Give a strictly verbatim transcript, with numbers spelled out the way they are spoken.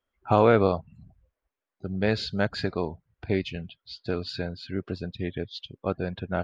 However, the Miss Mexico pageant still sends representatives to other international